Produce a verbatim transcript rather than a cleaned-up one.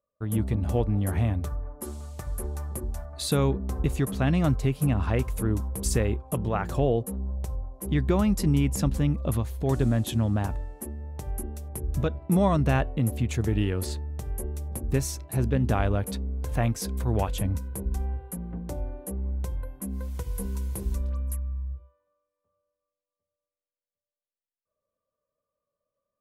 or you can hold in your hand. So, if you're planning on taking a hike through, say, a black hole, you're going to need something of a four-dimensional map. But more on that in future videos. This has been Dialect. Thanks for watching.